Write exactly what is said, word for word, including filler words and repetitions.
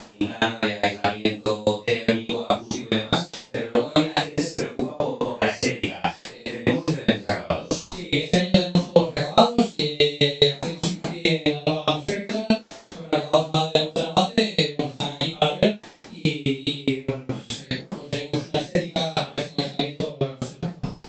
el aislamiento térmico, acústico y demás, pero luego la gente se preocupa por la estética. Eh, tenemos diferentes acabados. Sí, este año tenemos todos los acabados, eh, al principio en la nueva oferta, sobre acabados más de otra base, que bueno, están aquí para ver, y, y bueno, pues, eh, conseguimos una estética.